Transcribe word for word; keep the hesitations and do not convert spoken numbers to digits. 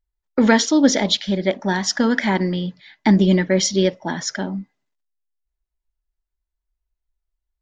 Russell was educated at Glasgow Academy and the University of Glasgow.